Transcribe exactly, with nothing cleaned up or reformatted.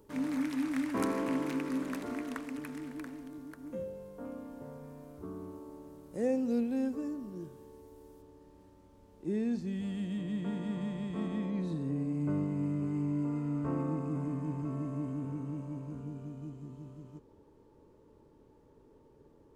And the living is easy.